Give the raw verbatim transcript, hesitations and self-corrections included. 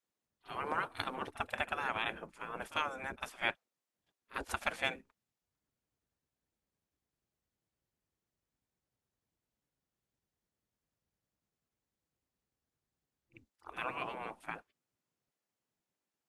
هو المرتب المرتب كده كده هيبقى رخم، فهنفترض ان انت سافرت، هتسافر فين؟ هنروح اه فعلا.